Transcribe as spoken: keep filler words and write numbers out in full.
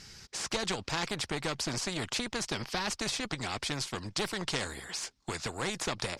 Schedule package pickups and see your cheapest and fastest shipping options from different carriers with rates up to